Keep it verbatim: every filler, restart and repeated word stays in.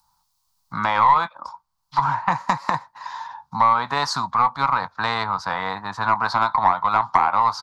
Me voy, me voy de su propio reflejo. O sea, ese nombre suena como algo lamparoso.